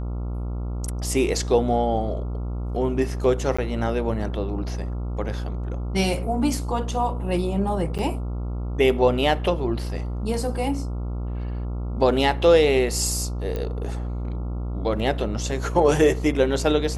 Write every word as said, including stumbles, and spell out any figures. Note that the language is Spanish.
Sí, es como un bizcocho rellenado de boniato dulce, por ejemplo. ¿De un bizcocho relleno de qué? De boniato dulce. ¿Y eso qué es? Boniato es... Eh, boniato, no sé cómo decirlo, no sé lo que es.